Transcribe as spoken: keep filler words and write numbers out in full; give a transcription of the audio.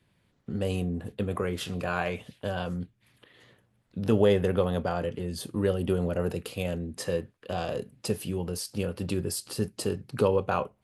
main immigration guy, um, the way they're going about it is really doing whatever they can to uh, to fuel this, you know, to do this, to to go about